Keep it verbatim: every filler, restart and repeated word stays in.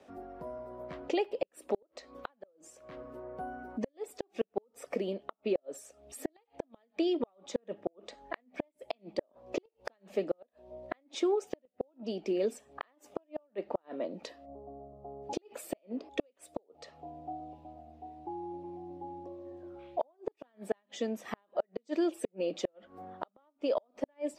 Click Export Others. The list of reports screen appears. Select the multi-voucher report and press Enter. Click Configure and choose the report details as per your requirement. Click Send to export. All the transactions have a digital signature above the authorized